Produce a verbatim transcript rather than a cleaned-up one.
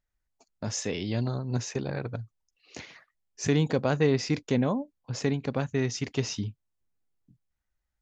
No sé, yo no, no sé la verdad. ¿Ser incapaz de decir que no o ser incapaz de decir que sí?